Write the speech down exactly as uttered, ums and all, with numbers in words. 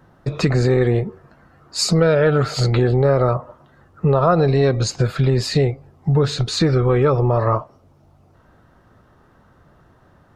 Tigziri, Smaɛil ur t-zgilen ara, nɣan lyabes d Iflisi, bu usebsi d wayeḍ meṛṛa.